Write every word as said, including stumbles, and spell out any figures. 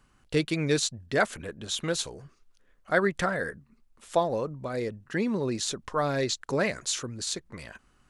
Taking this definite dismissal, I retired, followed by a dreamily surprised glance from the sick man.